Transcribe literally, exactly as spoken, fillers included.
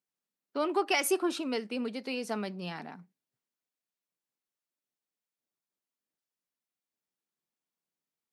तो उनको कैसी खुशी मिलती है मुझे तो ये समझ नहीं आ रहा।